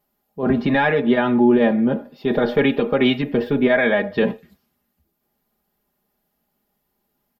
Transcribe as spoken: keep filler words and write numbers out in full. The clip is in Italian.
Originario di Angoulême, si è trasferito a Parigi per studiare legge.